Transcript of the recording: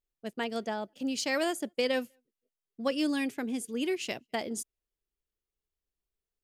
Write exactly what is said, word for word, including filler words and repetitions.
with Michael Delp. Can you share with us a bit of what you learned from his leadership that